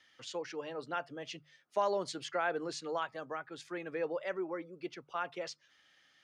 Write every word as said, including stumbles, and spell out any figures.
our social handles, not to mention follow and subscribe and listen to Locked On Broncos free and available everywhere you get your podcasts.